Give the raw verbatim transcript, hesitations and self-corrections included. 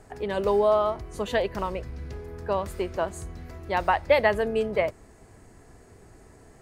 in a lower social economic status. Yeah, but that doesn't mean that